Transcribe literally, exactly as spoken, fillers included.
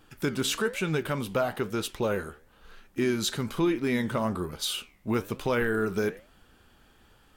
The description that comes back of this player is completely incongruous with the player that